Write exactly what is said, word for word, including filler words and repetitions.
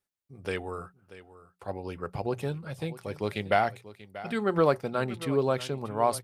they were they were probably Republican, I think. Like looking back, I do remember like the ninety-two election when Ross